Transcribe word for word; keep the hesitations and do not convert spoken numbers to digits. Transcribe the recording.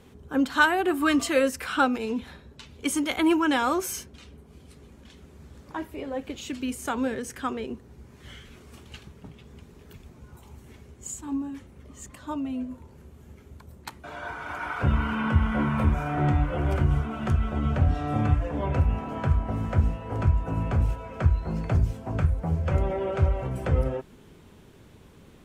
I'm tired of winter is coming. Isn't it anyone else? I feel like it should be summer is coming. Summer is coming.